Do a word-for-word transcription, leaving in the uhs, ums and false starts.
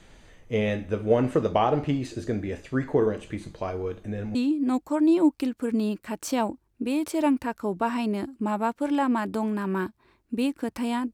And the one for the bottom piece is going to be a three-quarter inch piece of plywood. And then नखरनि उकिलफोरनि खाथियाव बे थिरांथाखौ बाहायनो माबाफोर लामा दं नामा? बे खोथाया